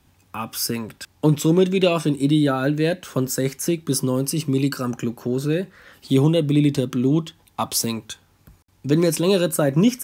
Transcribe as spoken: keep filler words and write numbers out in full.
absinkt und somit wieder auf den Idealwert von sechzig bis neunzig Milligramm Glucose je hundert Milliliter Blut absinkt. Wenn wir jetzt längere Zeit nichts